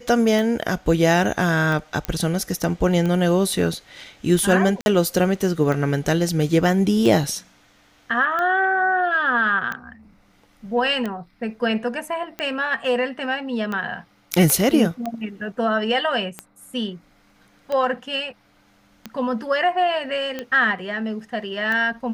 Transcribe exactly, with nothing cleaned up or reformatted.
también apoyar a, a personas que están poniendo negocios y usualmente ah. los trámites gubernamentales me llevan días. Ah, bueno, te cuento que ese es el tema, era el tema de mi llamada. ¿En serio? En ese momento, todavía lo es, sí, porque como tú eres de, del área, me gustaría